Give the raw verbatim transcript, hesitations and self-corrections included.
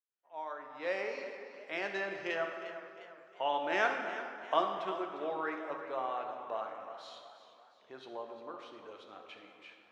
are yea, and in him, amen, unto the glory of God by us. His love and mercy does not change.